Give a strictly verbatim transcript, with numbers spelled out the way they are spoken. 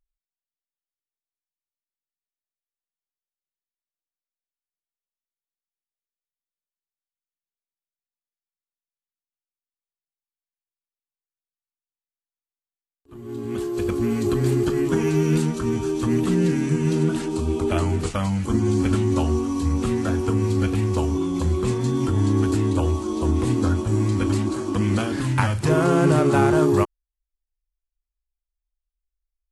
I've done a lot of wrong.